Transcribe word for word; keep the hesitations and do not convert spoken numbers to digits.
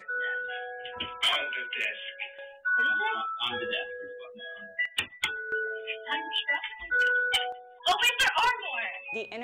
On the desk. Uh, on the desk. There's a button on the desk. Open your armoire! The